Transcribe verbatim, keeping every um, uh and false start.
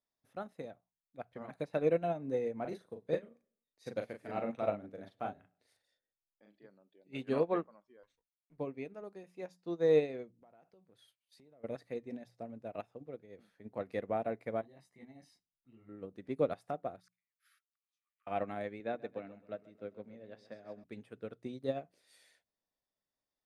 Francia, las primeras que salieron eran de marisco, pero se perfeccionaron claramente en España. Entiendo, entiendo. Y Yo yo, no vol- conocía eso. volviendo a lo que decías tú de barato, pues sí, la verdad es que ahí tienes totalmente razón, porque Mm, en cualquier bar al que vayas tienes lo típico, las tapas. Pagar una bebida, te ponen un platito de comida, ya sea un pincho de tortilla